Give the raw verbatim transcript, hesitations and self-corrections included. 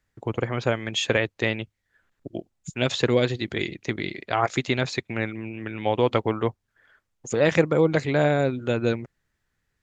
وتروحي مثلا من الشارع التاني، وفي نفس الوقت تبقي تبقي عافيتي نفسك من الم- من الموضوع ده كله. وفي الاخر بقى يقول لك لا ده ده